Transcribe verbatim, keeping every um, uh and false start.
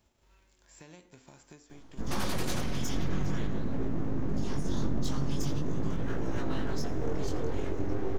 Select the fastest way to 안녕하세요. 정회장입니다.